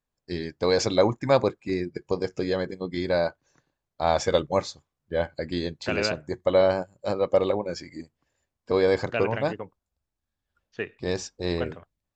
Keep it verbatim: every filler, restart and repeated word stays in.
Eh, te voy a hacer la última porque después de esto ya me tengo que ir a, a hacer almuerzo. Ya, aquí en Chile Dale, son dale, diez para la, a la- para la una, así que te voy a dejar con dale, una, tranqui. com- Sí, que es, eh, cuéntame.